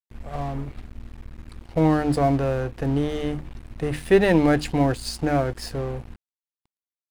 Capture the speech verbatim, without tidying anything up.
um, horns on the, the knee, they fit in much more snug. So